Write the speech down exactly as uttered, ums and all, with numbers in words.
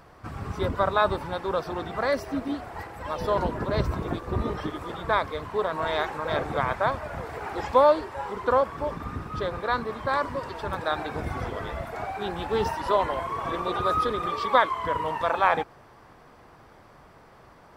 Si è parlato fino ad ora solo di prestiti, ma sono prestiti che comunque liquidità che ancora non è, non è arrivata, e poi purtroppo c'è un grande ritardo e c'è una grande confusione. Quindi queste sono le motivazioni principali, per non parlare